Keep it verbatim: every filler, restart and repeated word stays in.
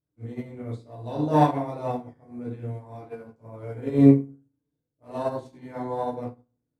وصلى الله على محمد وآله الطاهرين ولا سيما